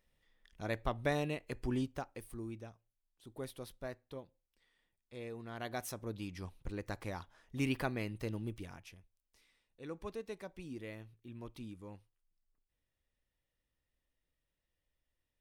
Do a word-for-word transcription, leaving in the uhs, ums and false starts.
La rappa bene, è pulita, è fluida. Su questo aspetto è una ragazza prodigio per l'età che ha. Liricamente non mi piace. E lo potete capire il motivo.